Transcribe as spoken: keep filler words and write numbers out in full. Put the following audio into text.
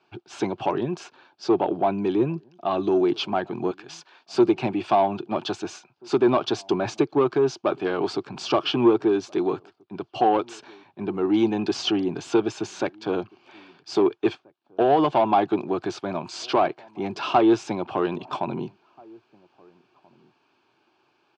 Singaporeans, so about one million are low-wage migrant workers. So they can be found not just as, so they're not just domestic workers, but they're also construction workers. They work in the ports, in the marine industry, in the services sector. So if all of our migrant workers went on strike, the entire Singaporean economy